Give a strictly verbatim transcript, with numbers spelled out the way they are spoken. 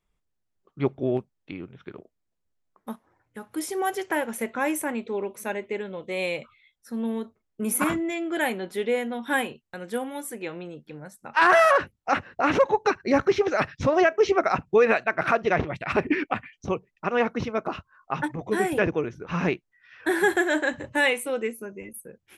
旅行っていうんですけど。あ、屋久島自体が世界遺産に登録されてるので、そのにせんねんぐらいの樹齢の、はい、あの縄文杉を見に行きました。ああ、あそこか、屋久島さん、その屋久島か、あ、ごめんなさい、なんか勘違いしました。あ、そあの屋久島か、あ、僕の行きたいところです。はい。はい、そうです、そうです。